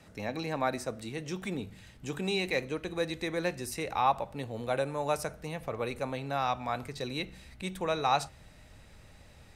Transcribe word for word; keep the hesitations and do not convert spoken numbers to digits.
हैं। अगली हमारी सब्जी है जुकिनी। जुकिनी एक एक्जोटिक वेजिटेबल है जिसे आप अपने होम गार्डन में उगा सकते हैं। फरवरी का महीना आप मान के चलिए कि थोड़ा लास्ट